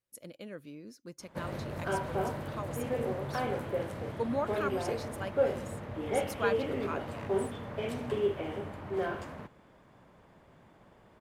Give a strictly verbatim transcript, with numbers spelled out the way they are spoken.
and interviews with technology experts and policymakers. For more conversations like this, subscribe to the podcast.